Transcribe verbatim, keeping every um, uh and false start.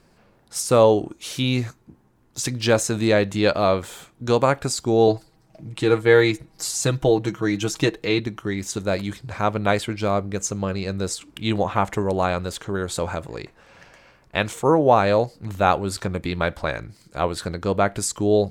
So he suggested the idea of go back to school, get a very simple degree, just get a degree so that you can have a nicer job and get some money, and this you won't have to rely on this career so heavily. And for a while, that was going to be my plan. I was going to go back to school,